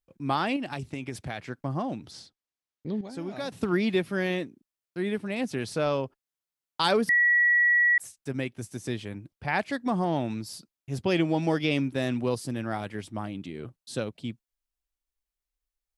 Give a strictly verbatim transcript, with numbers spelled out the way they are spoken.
Mine, I think, is Patrick Mahomes. Oh, wow. So we've got three different three different answers. So I was to make this decision. Patrick Mahomes has played in one more game than Wilson and Rodgers, mind you. So keep